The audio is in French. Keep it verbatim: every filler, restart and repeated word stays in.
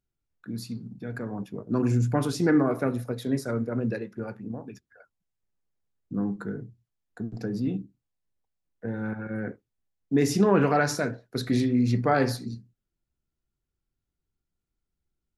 aussi bien qu'avant, tu vois. Donc, je pense aussi même à faire du fractionné, ça va me permettre d'aller plus rapidement. Donc, euh, comme tu as dit. Euh, mais sinon, j'aurai la salle, parce que j'ai pas...